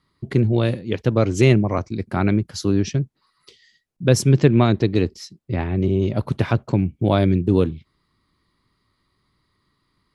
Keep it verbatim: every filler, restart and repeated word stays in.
ممكن هو يعتبر زين مرات الايكونوميك سوليوشن، بس مثل ما انت قلت يعني اكو تحكم هوايه من دول